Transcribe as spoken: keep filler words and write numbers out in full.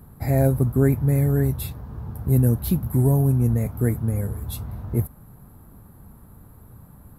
have a great marriage, you know, keep growing in that great marriage. If